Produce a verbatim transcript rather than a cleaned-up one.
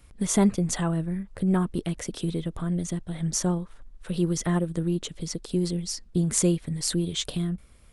The sentence, however, could not be executed upon Mazeppa himself, for he was out of the reach of his accusers, being safe in the Swedish camp.